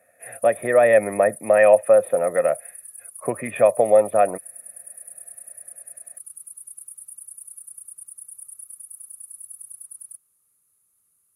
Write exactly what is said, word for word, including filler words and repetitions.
Like here I am in my, my office, and I've got a cookie shop on one side. And